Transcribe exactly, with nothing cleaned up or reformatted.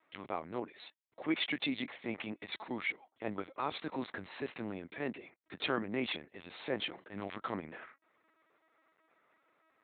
About notice. Quick strategic thinking is crucial, and with obstacles consistently impending, determination is essential in overcoming them.